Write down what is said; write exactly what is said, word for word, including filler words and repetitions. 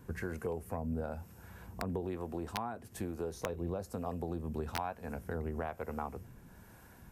Temperatures go from the unbelievably hot to the slightly less than unbelievably hot in a fairly rapid amount of